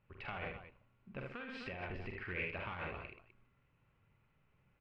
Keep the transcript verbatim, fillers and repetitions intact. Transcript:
or type, the first step is to create the highlight.